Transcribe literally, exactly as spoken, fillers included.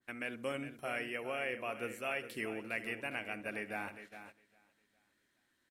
ملبورن په یوه عبادتځای کې اورلګیدنه غندلې ده.